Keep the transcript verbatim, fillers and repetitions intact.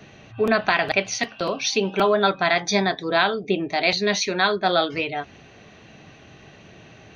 Una part d'aquest sector s'inclou en el Paratge Natural d'Interès Nacional de l'Albera.